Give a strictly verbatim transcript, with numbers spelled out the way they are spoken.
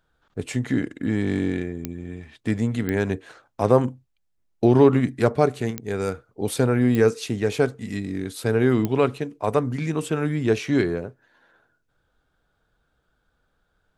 E çünkü eee, dediğin gibi yani adam o rolü yaparken ya da o senaryoyu yaz, şey yaşar eee, senaryoyu uygularken adam bildiğin o senaryoyu yaşıyor ya.